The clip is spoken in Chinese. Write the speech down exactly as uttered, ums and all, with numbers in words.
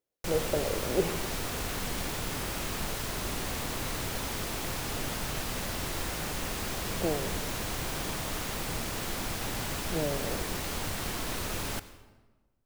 没什么意义。嗯嗯。